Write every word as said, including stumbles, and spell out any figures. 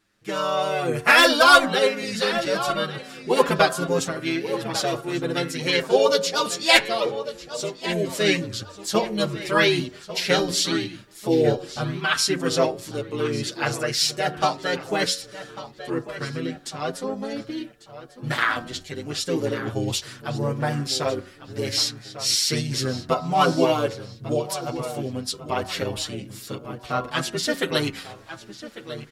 Go! Hello, ladies and gentlemen. Welcome back to the Boys Fan Review. It is myself, Ruben Aventi, here for the Chelsea Echo. So all things Tottenham three, Chelsea four. A massive result for the Blues as they step up their quest for a Premier League title, maybe? Nah, I'm just kidding. We're still the little horse and will remain so this season. But my word, what a performance by Chelsea Football Club. And specifically, and specifically,